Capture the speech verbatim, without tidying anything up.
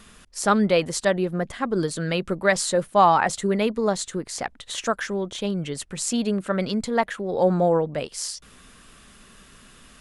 Someday the study of metabolism may progress so far as to enable us to accept structural changes proceeding from an intellectual or moral base.